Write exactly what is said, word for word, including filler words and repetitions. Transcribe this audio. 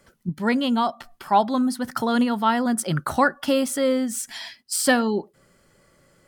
bringing up problems with colonial violence in court cases. So